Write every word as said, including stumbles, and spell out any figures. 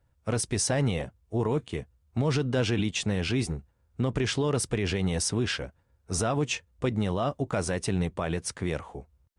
расписание, уроки, может даже личная жизнь, но пришло распоряжение свыше. Завуч подняла указательный палец кверху.